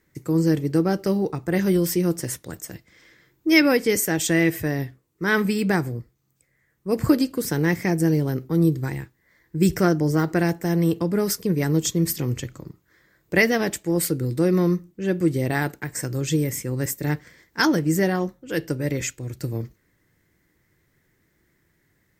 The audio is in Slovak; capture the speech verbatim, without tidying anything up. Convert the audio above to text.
konzervy do batohu a prehodil si ho cez plece. Nebojte sa, šéfe, mám výbavu. V obchodíku sa nachádzali len oni dvaja. Výklad bol zaprataný obrovským vianočným stromčekom. Predavač pôsobil dojmom, že bude rád, ak sa dožije Silvestra, ale vyzeral, že to berie športovo.